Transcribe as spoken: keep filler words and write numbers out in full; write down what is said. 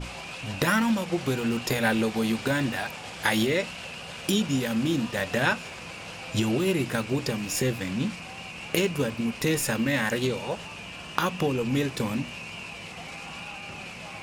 Dano magubero lutera lobo Uganda aye Idi Amin Dada, Yoweri Kaguta Museveni, Edward Mutesa Meario, Apollo Milton,